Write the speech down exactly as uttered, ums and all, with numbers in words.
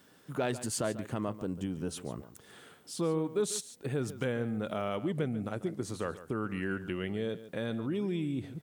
you guys decide to come up and do this one? So this has been, uh, we've been, I think this is our third year doing it, and really